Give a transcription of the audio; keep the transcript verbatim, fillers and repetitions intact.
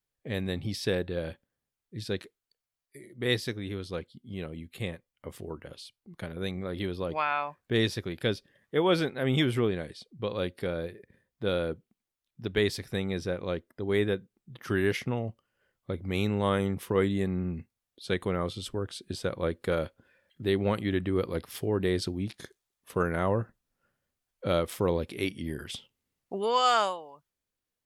And then he said, uh, he's like, basically he was like, you know, you can't afford us kind of thing. Like he was like, wow, basically, because it wasn't, I mean, he was really nice, but like uh, the, the basic thing is that like the way that the traditional like mainline Freudian psychoanalysis works is that like uh, they want you to do it like four days a week for an hour uh, for like eight years. Whoa.